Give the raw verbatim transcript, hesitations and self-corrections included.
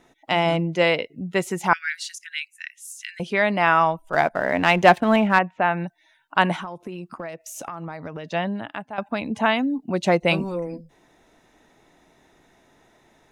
And uh, this is how I was just going to exist in the here and now forever. And I definitely had some unhealthy grips on my religion at that point in time, which I think... Ooh.